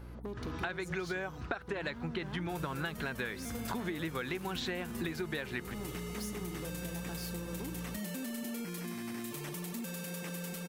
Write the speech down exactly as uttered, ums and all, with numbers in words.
Avec Glober, partez à la conquête du monde en un clin d'œil. Trouvez les vols les moins chers, les auberges les plus